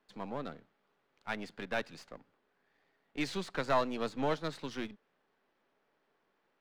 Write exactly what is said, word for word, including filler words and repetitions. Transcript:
с мамоной, а не с предательством. Иисус сказал, невозможно служить